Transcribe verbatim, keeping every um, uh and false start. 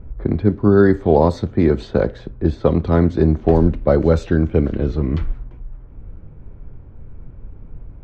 Contemporary philosophy of sex is sometimes informed by Western feminism.